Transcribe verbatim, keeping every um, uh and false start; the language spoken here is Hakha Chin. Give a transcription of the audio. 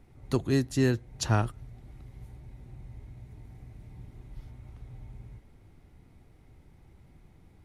Tuk i cir ṭhak.